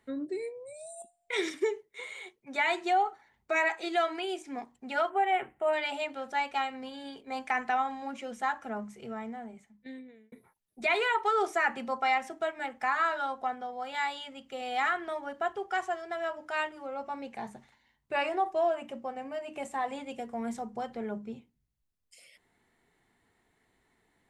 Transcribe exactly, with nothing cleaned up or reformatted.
No entendí. Ya yo, para, y lo mismo, yo por, e- por ejemplo, sabes que a mí me encantaba mucho usar Crocs y vaina de eso. Ujú. Ya yo la puedo usar, tipo para ir al supermercado, cuando voy ahí, de que, ah, no, voy para tu casa de una vez a buscarlo y vuelvo para mi casa. Pero yo no puedo de que ponerme de que salir de que con eso puesto en los pies.